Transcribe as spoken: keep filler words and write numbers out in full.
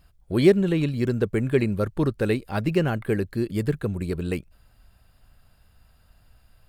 உயர்நிலையில் இருந்த பெண்களின் வற்புறுத்தலை அதிக நாட்களுக்கு எதிர்க்க முடியவில்லை.